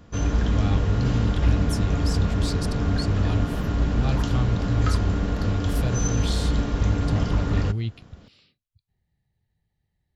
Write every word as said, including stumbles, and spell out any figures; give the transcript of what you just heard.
Wow, brilliant dependency of Citrus systems. A lot of, a lot of common points with the Fediverse thing we talked about the other week.